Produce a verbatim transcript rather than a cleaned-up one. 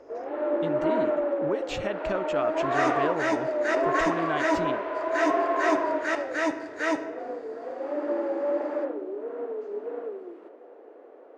Indeed. Which head coach options are available for twenty nineteen?